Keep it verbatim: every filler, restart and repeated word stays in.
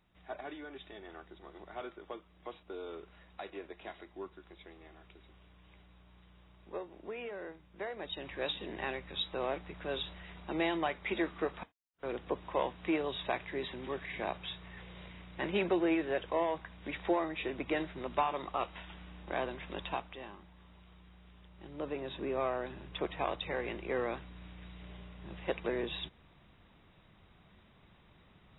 How, how do you understand anarchism? How does it, what, what's the idea of the Catholic worker concerning anarchism? Well, we are very much interested in anarchist thought because a man like Peter Kropotkin wrote a book called Fields, Factories, and Workshops. And he believed that all reform should begin from the bottom up rather than from the top down. And living as we are in a totalitarian era of Hitler's